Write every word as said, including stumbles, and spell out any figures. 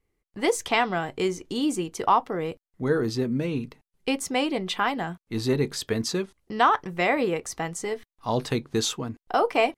This camera is easy to operate. Where is it made? It's made in China. Is it expensive? Not very expensive. I'll take this one. Okay.